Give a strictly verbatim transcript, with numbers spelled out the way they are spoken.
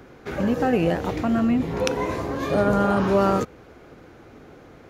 ini kali ya, apa namanya, uh, buah